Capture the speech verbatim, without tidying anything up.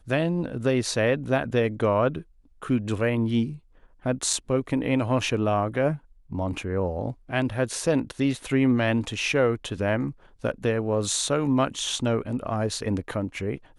Then they said that their god, Cudraigny, had spoken in Hochelaga, Montreal, and had sent these three men to show to them that there was so much snow and ice in the country